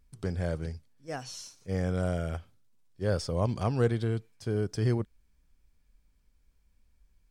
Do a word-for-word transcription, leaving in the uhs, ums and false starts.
we've been having. Yes. And uh, yeah, so I'm I'm ready to to to hear what.